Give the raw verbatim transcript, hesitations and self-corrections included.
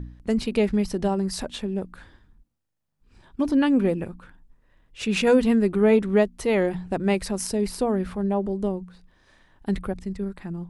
Then she gave Mister Darling such a look. Not an angry look. She showed him the great red tear that makes us so sorry for noble dogs, and crept into her kennel.